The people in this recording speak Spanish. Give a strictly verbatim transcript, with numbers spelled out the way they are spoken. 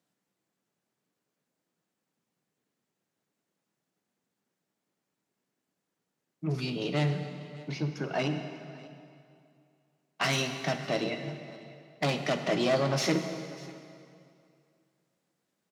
Mira, por ejemplo, ahí ahí encantaría, me encantaría conocer